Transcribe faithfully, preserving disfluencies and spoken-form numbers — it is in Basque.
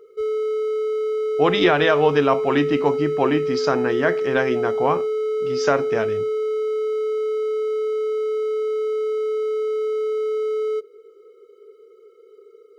Hori areago dela politikoki polit izan nahiak eragindakoa gizartearen.